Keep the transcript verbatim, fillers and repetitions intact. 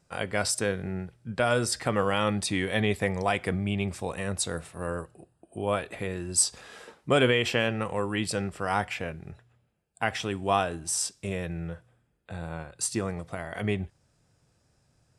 Augustine does come around to anything like a meaningful answer for what his motivation or reason for action actually was in uh, stealing the player. I mean,